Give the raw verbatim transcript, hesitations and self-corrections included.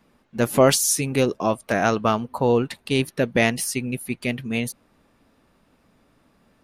The first single off the album, "Cold", gave the band significant mainstream.